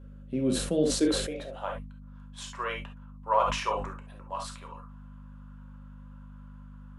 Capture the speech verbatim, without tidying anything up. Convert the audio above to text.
He was full six feet in height, straight, broad-shouldered, and muscular.